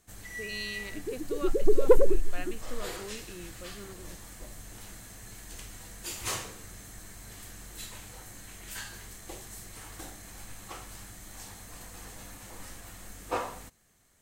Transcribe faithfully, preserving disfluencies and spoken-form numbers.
Sí, es que estuvo, estuvo full, para mí estuvo full y por eso no sé.